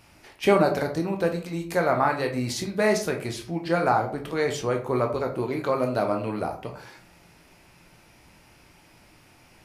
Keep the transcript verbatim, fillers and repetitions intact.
C'è una trattenuta di Glick alla maglia di Silvestri che sfugge all'arbitro e ai suoi collaboratori, il gol andava annullato.